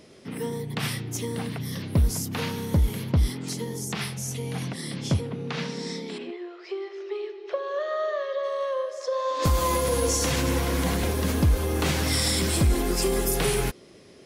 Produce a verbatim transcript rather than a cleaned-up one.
Run down my spine, just say you're mine. You give me butterflies. You give me